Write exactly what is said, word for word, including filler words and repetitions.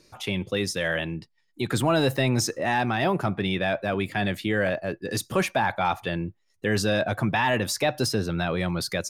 blockchain plays there. And because one of the things at my own company that, that we kind of hear uh, is pushback often. There's a, a combative skepticism that we almost get